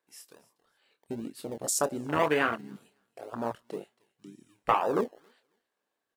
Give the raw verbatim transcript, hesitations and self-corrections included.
Quindi sono passati nove anni dalla morte di Paolo